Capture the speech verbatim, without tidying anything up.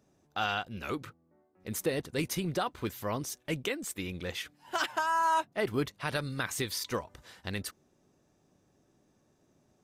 Uh, nope. Instead, they teamed up with France against the English. Edward had a massive strop, and in